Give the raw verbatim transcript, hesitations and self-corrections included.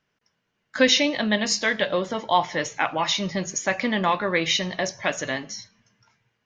Cushing administered the oath of office at Washington's second inauguration as president.